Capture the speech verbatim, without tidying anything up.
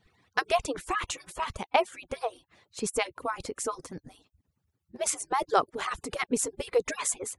I'm getting fatter and fatter every day, she said quite exultantly. Missus Medlock will have to get me some bigger dresses.